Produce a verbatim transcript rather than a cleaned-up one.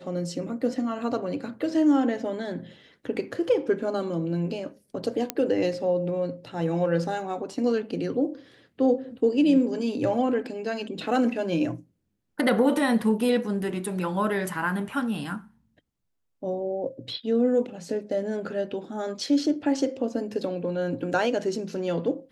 저는 지금 학교 생활을 하다 보니까 학교 생활에서는 그렇게 크게 불편함은 없는 게 어차피 학교 내에서도 다 영어를 사용하고 친구들끼리도 또 독일인 분이 영어를 굉장히 좀 잘하는 편이에요. 근데 모든 독일 분들이 좀 영어를 잘하는 편이에요? 어, 비율로 봤을 때는 그래도 한 칠십, 팔십 퍼센트 정도는 좀 나이가 드신 분이어도